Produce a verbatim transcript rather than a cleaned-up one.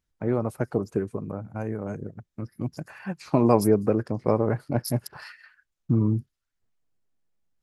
ايوه انا فاكر التليفون ده، ايوه ايوه. والله ابيض ده اللي كان في العربية. أمم.